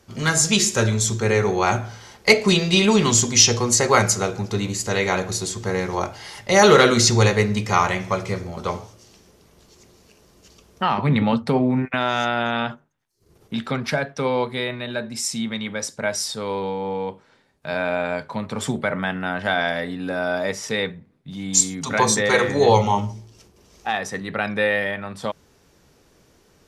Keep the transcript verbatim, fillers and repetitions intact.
una svista di un supereroe e quindi lui non subisce conseguenze dal punto di vista legale, questo supereroe, e allora lui si vuole vendicare in qualche modo. Ah, quindi molto un... eh, il concetto che nella D C veniva espresso eh, contro Superman, cioè il... e se gli Tipo prende... superuomo. Eh, se gli prende, non so